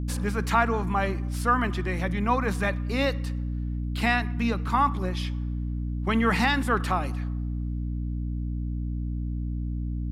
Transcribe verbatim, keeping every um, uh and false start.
This is the title of my sermon today. Have you noticed that it can't be accomplished when your hands are tied?